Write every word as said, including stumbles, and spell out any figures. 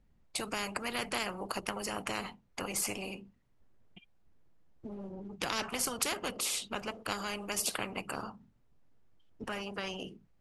जो बैंक में रहता है वो खत्म हो जाता है, तो इसीलिए। हम्म, तो आपने सोचा है कुछ, मतलब कहाँ इन्वेस्ट करने का? वही वही।